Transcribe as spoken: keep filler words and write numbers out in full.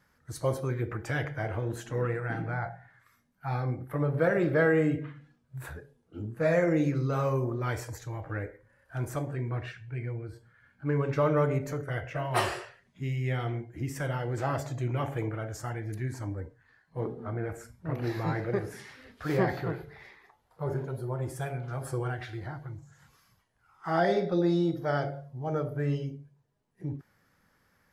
responsibility to protect, that whole story around that. Um, from a very, very, very low license to operate, and something much bigger was, I mean, when John Ruggie took that job, he um, he said, I was asked to do nothing, but I decided to do something. Well, I mean, that's probably mine, but it's pretty accurate, both in terms of what he said and also what actually happened. I believe that one of the